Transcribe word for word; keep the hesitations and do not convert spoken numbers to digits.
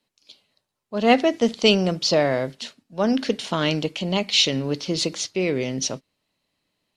Whatever the thing observed, one could find a connection with his experience of it.